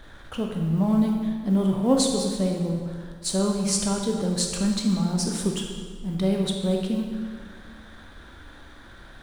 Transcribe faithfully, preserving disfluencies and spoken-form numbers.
O'clock in the morning, and not a horse was available, so he started those twenty miles afoot, and day was breaking